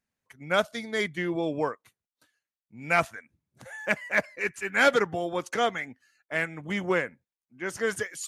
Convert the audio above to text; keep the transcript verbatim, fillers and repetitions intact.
Nothing they do will work. Nothing. It's inevitable what's coming, and we win. Just going to say,